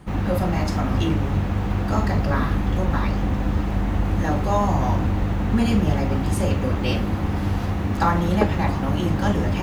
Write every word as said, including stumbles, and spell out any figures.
performance ของอิวก็กลางๆทั่วไปแล้วก็ไม่ได้มีอะไรเป็นพิเศษโดดเด่นตอนนี้ในแผนกของน้องอิงก็เหลือแค่